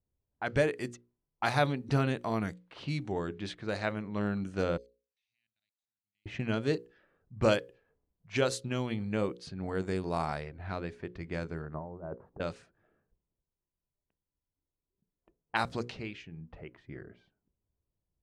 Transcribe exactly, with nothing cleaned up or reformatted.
I bet it's. I haven't done it on a keyboard just because I haven't learned the of it, but just knowing notes and where they lie and how they fit together and all that stuff. Application takes years.